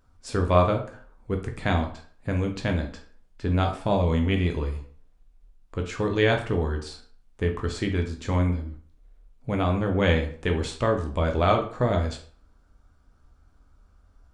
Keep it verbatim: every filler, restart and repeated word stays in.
Servadac, with the count and lieutenant, did not follow immediately, but shortly afterwards they proceeded to join them. When on their way, they were startled by loud cries